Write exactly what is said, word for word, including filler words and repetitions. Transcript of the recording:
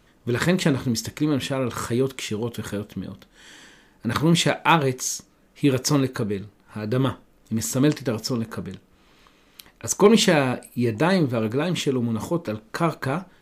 ולכן כשאנחנו מסתכלים למשל על חיות כשרות וחיות טמאות, אנחנו רואים שהארץ היא רצון לקבל, האדמה, היא מסמלת את הרצון לקבל. אז כל מי שהידיים והרגליים שלו מונחות על קרקע,